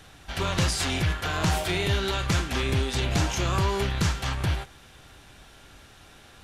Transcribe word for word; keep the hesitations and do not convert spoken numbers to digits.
But I see, I feel like I'm losing control.